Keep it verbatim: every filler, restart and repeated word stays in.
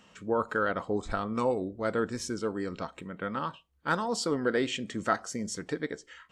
worker at a hotel know whether this is a real document or not? And also in relation to vaccine certificates,